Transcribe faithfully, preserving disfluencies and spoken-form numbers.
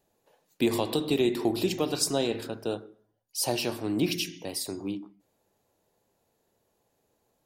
Би хотод ирээд хөглөж баларснаа ярихад сайшаахан нэг ч байсангүй.